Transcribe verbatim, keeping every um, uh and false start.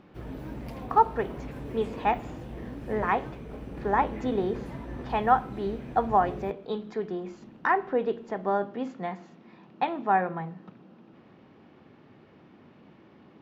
Corporate mishaps like flight delays cannot be avoided in today's unpredictable business environment.